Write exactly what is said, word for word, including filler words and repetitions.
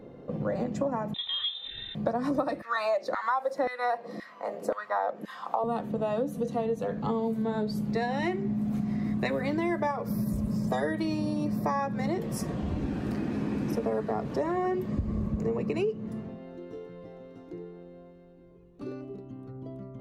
ranch will have, but I like ranch on my potato, and so we got all that for those. Potatoes are almost done. They were in there about thirty-five minutes, so they're about done, and then we can eat.